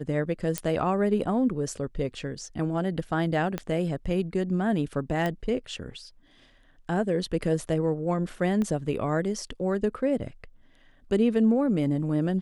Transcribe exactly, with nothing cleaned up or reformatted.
there because they already owned Whistler Pictures and wanted to find out if they had paid good money for bad pictures. Others because they were warm friends of the artist or the critic. But even more men and women